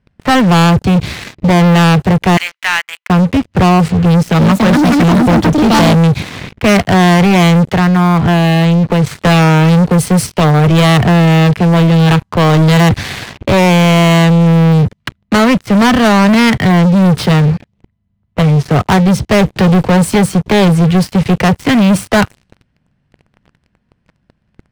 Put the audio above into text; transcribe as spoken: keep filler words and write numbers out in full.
salvati dalla precarietà dei campi profughi, insomma questi sono un po' tutti i temi che eh, rientrano eh, in, questa, in queste storie eh, che vogliono raccogliere. E, um, Maurizio Marrone eh, dice, penso, a dispetto di qualsiasi tesi giustificazionista,